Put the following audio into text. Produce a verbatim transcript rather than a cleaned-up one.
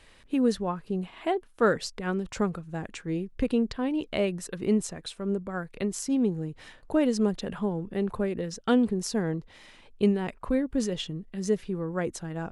He was walking head first down the trunk of that tree, picking tiny eggs of insects from the bark, and seemingly quite as much at home and quite as unconcerned in that queer position as if he were right side up.